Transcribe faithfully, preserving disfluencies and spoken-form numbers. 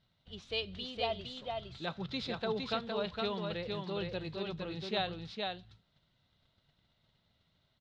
y se viralizó. La justicia está buscando a este hombre en todo el territorio provincial.